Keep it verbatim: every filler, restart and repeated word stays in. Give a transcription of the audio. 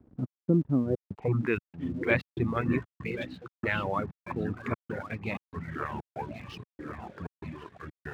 Sometimes I came dressed in my new fit, now I was called Governor again.